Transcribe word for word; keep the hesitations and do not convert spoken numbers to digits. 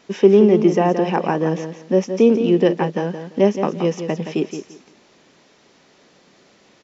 fulfilling the desire to help others, the stint yielded other, less obvious benefits.